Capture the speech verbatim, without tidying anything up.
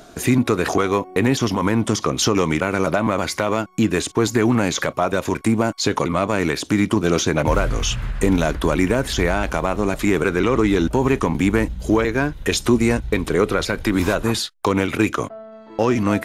Cinto de juego, en esos momentos con solo mirar a la dama bastaba, y después de una escapada furtiva se colmaba el espíritu de los enamorados. En la actualidad se ha acabado la fiebre del oro y el pobre convive, juega, estudia, entre otras actividades, con el rico. Hoy no